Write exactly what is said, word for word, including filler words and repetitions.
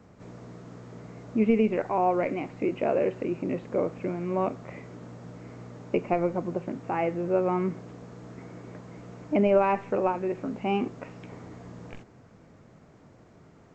Usually these are all right next to each other, so you can just go through and look. They have a couple different sizes of them. And they last for a lot of different tanks.